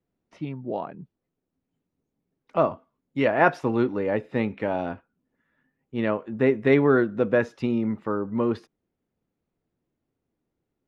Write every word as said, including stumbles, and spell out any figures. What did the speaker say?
team won. Oh, yeah, absolutely. I think, uh, you know, they, they were the best team for most